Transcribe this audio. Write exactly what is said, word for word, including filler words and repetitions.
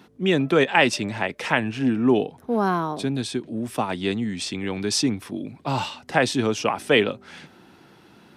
面对爱琴海看日落，哇，真的是无法言语形容的幸福啊！太适合耍废了。